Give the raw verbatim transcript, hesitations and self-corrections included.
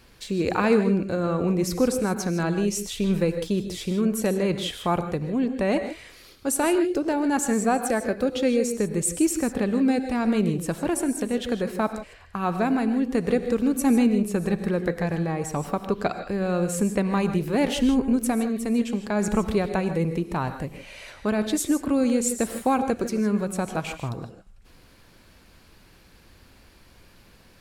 și ai un, uh, un discurs naționalist și învechit și nu înțelegi foarte multe, o să ai întotdeauna senzația că tot ce este deschis către lume te amenință, fără să înțelegi că, de fapt, a avea mai multe drepturi nu-ți amenință drepturile pe care le ai sau faptul că uh, suntem mai diversi nu, nu-ți amenință în niciun caz propria ta identitate. Ori acest lucru este foarte puțin învățat la școală.